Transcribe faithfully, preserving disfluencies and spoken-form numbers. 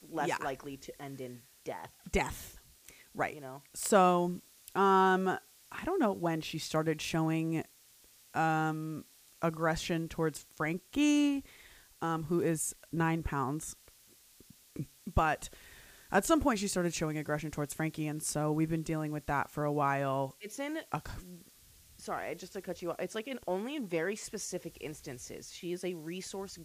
less yeah. likely to end in death. Death. Right. You know? So, um, I don't know when she started showing um, aggression towards Frankie, um, who is nine pounds. But at some point she started showing aggression towards Frankie. And so we've been dealing with that for a while. It's in... A, sorry, just to cut you off. It's like in only in very specific instances. She is a resource